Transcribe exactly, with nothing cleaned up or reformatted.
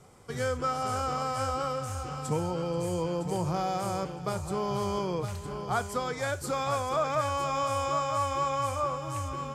تو محبت و عطای تو